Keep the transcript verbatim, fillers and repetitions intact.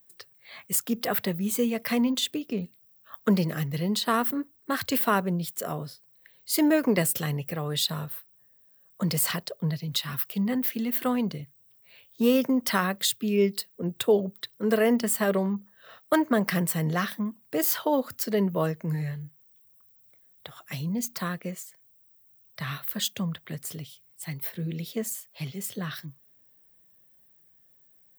Es gibt auf der Wiese ja keinen Spiegel. Und den anderen Schafen macht die Farbe nichts aus. Sie mögen das kleine graue Schaf. Und es hat unter den Schafkindern viele Freunde. Jeden Tag spielt und tobt und rennt es herum und man kann sein Lachen bis hoch zu den Wolken hören. Doch eines Tages, da verstummt plötzlich sein fröhliches, helles Lachen.